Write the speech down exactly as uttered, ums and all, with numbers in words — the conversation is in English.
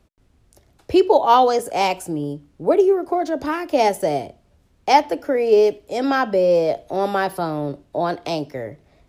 People always ask me, where do you record your podcast at? At the crib, in my bed, on my phone, on Anchor.